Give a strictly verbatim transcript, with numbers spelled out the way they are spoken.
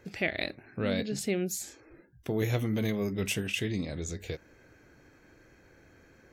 the parent. Right. It just seems... But we haven't been able to go trick-or-treating yet as a kid.